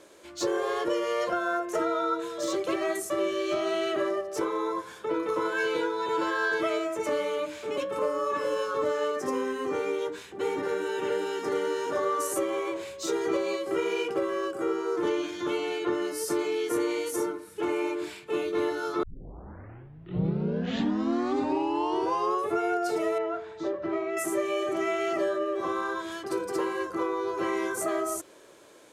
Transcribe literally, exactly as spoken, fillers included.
Je vais vingt ans, je gaspille le temps en croyant l'arrêter et pour le retenir, même le devancer. Je n'ai fait que courir et me suis essoufflé, ignorant au futur. Je précédais de moi toute conversation.